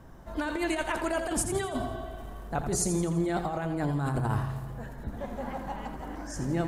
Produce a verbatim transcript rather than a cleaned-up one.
Nabi lihat aku datang senyum, tapi senyumnya orang yang marah. Senyum